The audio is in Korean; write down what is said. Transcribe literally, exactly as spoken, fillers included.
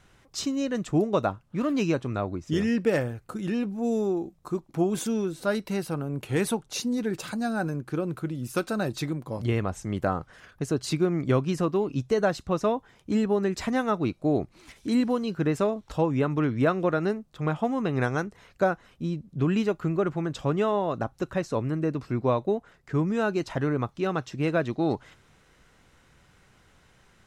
친일은 좋은 거다. 이런 얘기가 좀 나오고 있어요. 일베, 그 일부 그 보수 사이트에서는 계속 친일을 찬양하는 그런 글이 있었잖아요. 지금껏. 예, 맞습니다. 그래서 지금 여기서도 이때다 싶어서 일본을 찬양하고 있고 일본이 그래서 더 위안부를 위한 거라는 정말 허무맹랑한, 그러니까 이 논리적 근거를 보면 전혀 납득할 수 없는데도 불구하고 교묘하게 자료를 막 끼워 맞추게 해가지고